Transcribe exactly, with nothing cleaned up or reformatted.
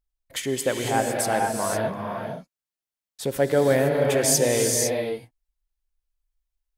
textures that we have inside of Maya. So if I go in and just say